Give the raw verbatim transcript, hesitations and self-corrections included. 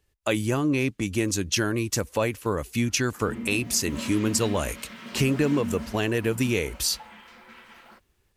A young ape begins a journey to fight for a future for apes and humans alike. Kingdom of the Planet of the Apes.